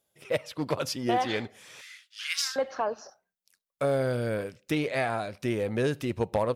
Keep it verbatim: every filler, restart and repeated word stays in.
Ja, jeg skulle godt sige irriterende. Ja. Yes. Lidt træls. Øh, det, er, det er med, det er på bånd og